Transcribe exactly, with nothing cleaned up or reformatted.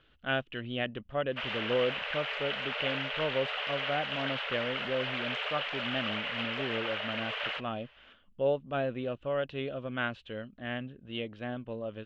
After he had departed to the Lord, Cuthbert became provost of that monastery, where he instructed many in the rule of monastic life, both by the authority of a master and the example of his